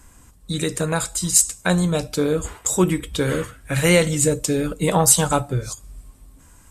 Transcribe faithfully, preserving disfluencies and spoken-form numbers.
Il est un artiste animateur, producteur, réalisateur et ancien rappeur.